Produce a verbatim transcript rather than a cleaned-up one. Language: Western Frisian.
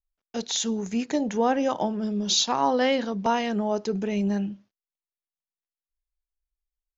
It soe wiken duorje om in massaal leger byinoar te bringen.